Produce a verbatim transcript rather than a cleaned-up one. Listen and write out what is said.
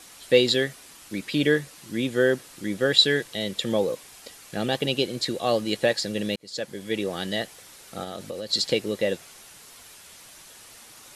phaser, repeater, reverb, reverser, and tremolo. Now I'm not going to get into all of the effects. I'm going to make a separate video on that, uh, but let's just take a look at it.